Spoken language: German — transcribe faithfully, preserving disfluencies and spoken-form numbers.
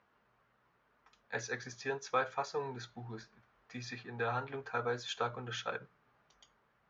Es existieren zwei Fassungen des Buches, die sich in der Handlung teilweise stark unterscheiden.